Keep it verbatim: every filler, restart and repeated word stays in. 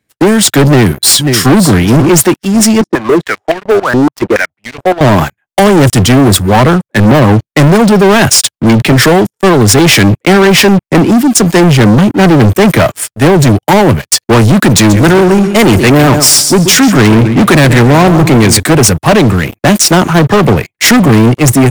Here's good news. news. TruGreen is the easiest and most affordable way to get a beautiful lawn. All you have to do is water and mow, and they'll do the rest. Weed control, fertilization, aeration, and even some things you might not even think of. They'll do all of it, while you can do literally anything else. With TruGreen, you can have your lawn looking as good as a putting green. That's not hyperbole. TruGreen is the